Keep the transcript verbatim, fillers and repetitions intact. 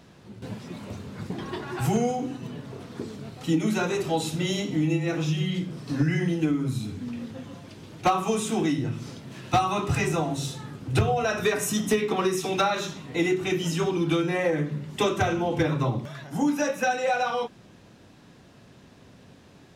Vous qui nous avez transmis une énergie lumineuse, par vos sourires, par votre présence, dans l'adversité quand les sondages et les prévisions nous donnaient totalement perdants. Vous êtes allés à la rencontre